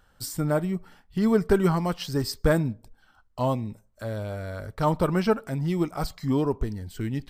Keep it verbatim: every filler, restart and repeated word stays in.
scenario, he will tell you how much they spend on uh, countermeasure, and he will ask your opinion. So you need